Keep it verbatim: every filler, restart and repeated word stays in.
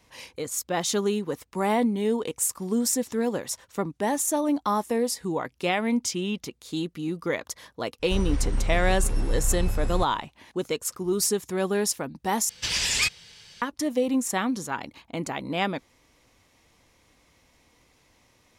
Especially with brand new exclusive thrillers from best-selling authors who are guaranteed to keep you gripped, like Amy Tintera's Listen for the Lie. With exclusive thrillers from best captivating sound design and dynamic